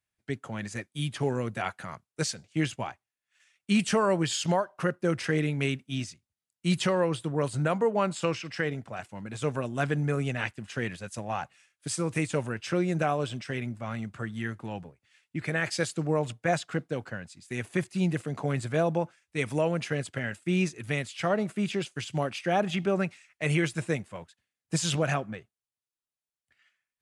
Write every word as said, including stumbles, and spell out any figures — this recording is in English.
Bitcoin is at eToro dot com. Listen, here's why. eToro is smart crypto trading made easy. eToro is the world's number one social trading platform. It has over eleven million active traders. That's a lot. Facilitates over a trillion dollars in trading volume per year globally. You can access the world's best cryptocurrencies. They have fifteen different coins available. They have low and transparent fees, advanced charting features for smart strategy building. And here's the thing, folks. This is what helped me.